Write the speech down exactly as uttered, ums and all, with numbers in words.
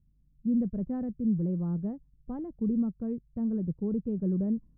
இந்த பிரச்சாரத்தின் விளைவாக பல குடிமக்கள் தங்களது கோரிக்கைகளுடன்